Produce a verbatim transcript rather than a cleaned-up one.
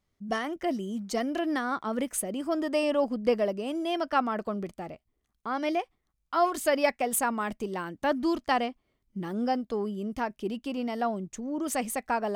ಬ್ಯಾಂಕಲ್ಲಿ ಜನ್ರನ್ನ ಅವ್ರಿಗ್ ಸರಿಹೊಂದದೇ ಇರೋ ಹುದ್ದೆಗಳ್ಗೆ ನೇಮಕ ಮಾಡ್ಕೊಂಡ್ಬಿಡ್ತಾರೆ, ಆಮೇಲೆ ಅವ್ರ್ ಸರ್ಯಾಗ್ ಕೆಲ್ಸ ಮಾಡ್ತಿಲ್ಲ ಅಂತ ದೂರ್ತಾರೆ. ನಂಗಂತೂ ಇಂಥ ಕಿರಿಕಿರಿನೆಲ್ಲ ಒಂಚೂರೂ ಸಹಿಸಕ್ಕಾಗಲ್ಲ.